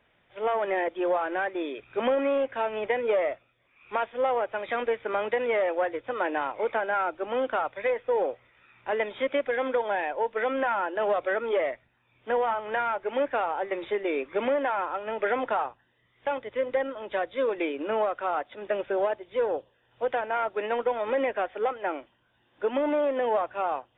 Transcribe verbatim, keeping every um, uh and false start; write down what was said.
老呢地话那里，根本你抗议的也，马斯拉瓦上相对是忙的也，我的怎么呢？我他那根本卡不是说，阿林西的不认同哎，我不认那，那我不认也，那我那根本卡阿林西里，根本那安能不认卡，上天天dem องชาจิว里，那我卡ชิมตังสวัสดิจิว，我他那滚动中我们那卡是啷能，根本没那我卡。